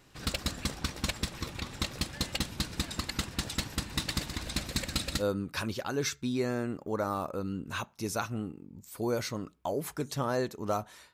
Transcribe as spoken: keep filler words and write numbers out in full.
Ähm, kann ich alle spielen oder ähm, habt ihr Sachen vorher schon aufgeteilt oder